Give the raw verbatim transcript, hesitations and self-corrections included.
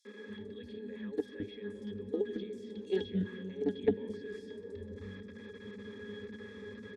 linking the health station to the water jet, engine and gearboxes.